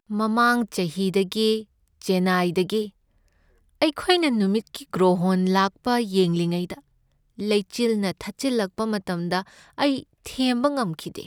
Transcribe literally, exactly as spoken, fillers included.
ꯃꯃꯥꯡ ꯆꯍꯤꯗꯒꯤ ꯆꯦꯟꯅꯥꯏꯗꯒꯤ ꯑꯩꯈꯣꯏꯅ ꯅꯨꯃꯤꯠꯀꯤ ꯒ꯭ꯔꯣꯍꯣꯟ ꯂꯥꯛꯄ ꯌꯦꯡꯂꯤꯉꯩꯗ ꯂꯩꯆꯤꯜꯅ ꯊꯠꯆꯤꯜꯂꯛꯄ ꯃꯇꯝꯗ ꯑꯩ ꯊꯦꯝꯕ ꯉꯝꯈꯤꯗꯦ꯫